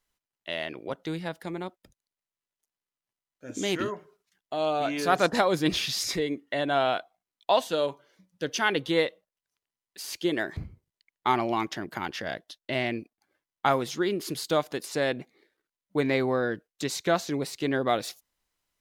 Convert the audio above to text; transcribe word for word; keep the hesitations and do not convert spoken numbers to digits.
And what do we have coming up? That's Maybe. true. Uh, so is. I thought that was interesting. And uh, also, they're trying to get Skinner on a long-term contract. And I was reading some stuff that said when they were discussing with Skinner about his